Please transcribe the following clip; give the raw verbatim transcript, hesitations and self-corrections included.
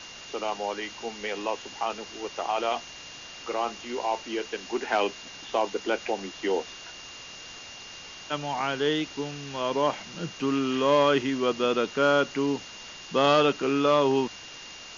Assalamu alaikum. May Allah subhanahu wa ta'ala grant you afiyat and good health. Saab, the platform is yours. Assalamu alaikum wa rahmatullahi wa barakatuh. Barakallahu